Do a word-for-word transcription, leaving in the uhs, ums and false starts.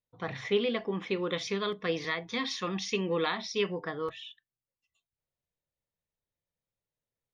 El perfil i la configuració del paisatge són singulars i evocadors.